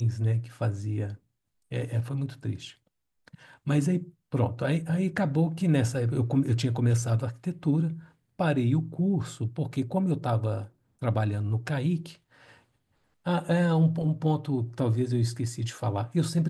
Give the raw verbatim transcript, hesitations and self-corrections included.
né, que fazia. É, é, foi muito triste. Mas aí, pronto, aí, aí acabou que nessa época eu, come- eu tinha começado a arquitetura, parei o curso, porque como eu estava trabalhando no CAIC, ah, é um, um ponto que talvez eu esqueci de falar, eu sempre